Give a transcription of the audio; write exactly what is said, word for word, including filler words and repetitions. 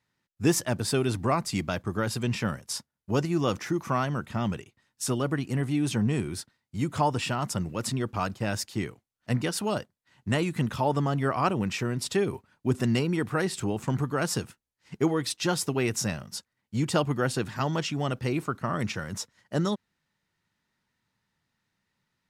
This episode is brought to you by Progressive Insurance. Whether you love true crime or comedy, celebrity interviews or news, you call the shots on what's in your podcast queue. And guess what? Now you can call them on your auto insurance too with the Name Your Price tool from Progressive. It works just the way it sounds. You tell Progressive how much you want to pay for car insurance, and they'll...